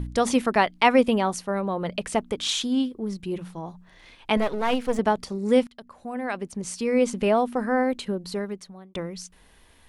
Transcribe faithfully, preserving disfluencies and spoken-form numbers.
Dulce forgot everything else for a moment except that she was beautiful, and that life was about to lift a corner of its mysterious veil for her to observe its wonders.